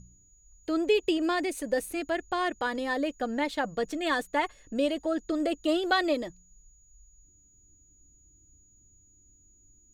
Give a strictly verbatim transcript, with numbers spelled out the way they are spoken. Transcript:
तुं'दी टीमा दे सदस्यें पर भार पाने आह्‌ले कम्मै शा बचने आस्तै मेरे कोल तुं'दे केईं ब्हान्ने न।